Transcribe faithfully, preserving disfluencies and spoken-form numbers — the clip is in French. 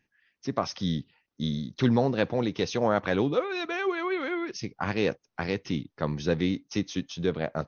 sais, parce que tout le monde répond les questions un après l'autre. Ah, ben oui, oui, oui, oui. C'est, arrête, arrêtez. Comme vous avez, tu sais, tu devrais.